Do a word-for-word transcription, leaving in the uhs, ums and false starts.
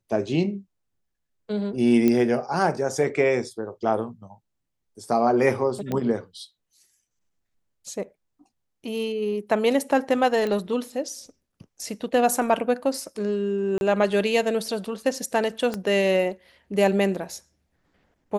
Tajín. Uh-huh. Y dije yo, ah, ya sé qué es, pero claro, no. Estaba lejos, muy lejos. Sí. Y también está el tema de los dulces. Si tú te vas a Marruecos, la mayoría de nuestros dulces están hechos de, de almendras.